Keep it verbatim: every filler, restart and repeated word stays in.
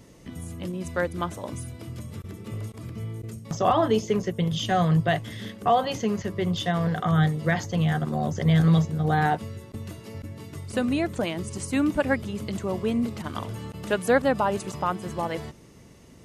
in these birds' muscles. So all of these things have been shown, but all of these things have been shown on resting animals and animals in the lab. So Mir plans to soon put her geese into a wind tunnel to observe their bodies' responses while they